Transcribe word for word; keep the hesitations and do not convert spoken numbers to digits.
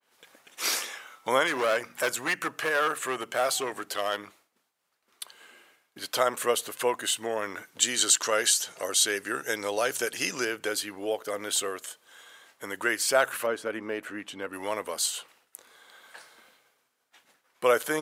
Well, anyway, as we prepare for the Passover time, it's a time for us to focus more on Jesus Christ, our Savior, and the life that he lived as he walked on this earth, and the great sacrifice that he made for each and every one of us. But I think